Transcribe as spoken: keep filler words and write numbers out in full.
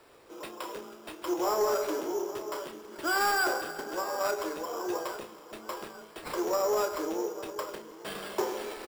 Chihuahua, Chihuahua, Chihuahua, Chihuahua.